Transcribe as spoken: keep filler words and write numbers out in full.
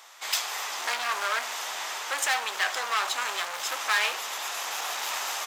Anh Hồng ơi, bữa sau mình đã tô màu cho hình ảnh một chiếc váy.